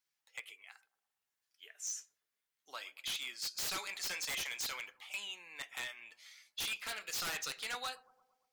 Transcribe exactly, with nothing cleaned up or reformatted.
picking at. Yes. Like, she's so into sensation and so into pain, and she kind of decides, like, you know what?